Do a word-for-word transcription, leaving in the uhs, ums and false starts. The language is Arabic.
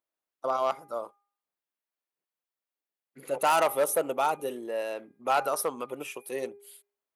سبعة واحد اه. انت تعرف يا اسطى ان بعد ال بعد اصلا ما بين الشوطين